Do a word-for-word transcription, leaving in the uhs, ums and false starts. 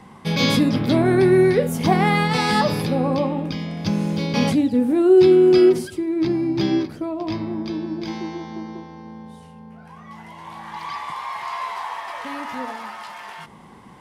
To the birds have flown, and to the rooster crows. Thank you.